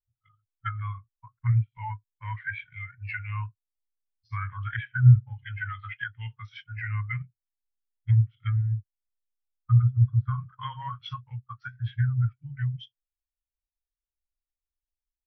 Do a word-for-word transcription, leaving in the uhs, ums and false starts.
Genau, von Haus aus darf ich äh, Ingenieur sein. Also ich bin auch Ingenieur, da steht drauf, dass ich Ingenieur bin. Und ähm, fand das interessant, aber ich habe auch tatsächlich während des Studiums